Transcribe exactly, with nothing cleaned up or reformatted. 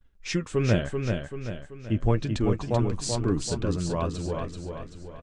Shoot from there. Shoot from there. From there. He pointed he to pointed a clump of spruce a dozen rods away.